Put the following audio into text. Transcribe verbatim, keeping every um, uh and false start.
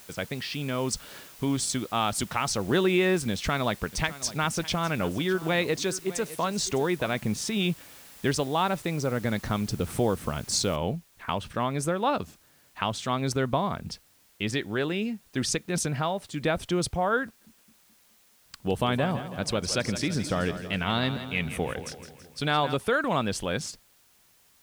I think she knows who Su uh, Tsukasa really is and is trying to like protect to, like, Nasa-chan in a weird way. It's just, it's a fun story that I can see. There's a lot of things that are going to come to the forefront. So how strong is their love? How strong is their bond? Is it really through sickness and health to death do us part? We'll find, we'll find out. out. That's why the That's second, second season started, started and I'm in for it. So now the third one on this list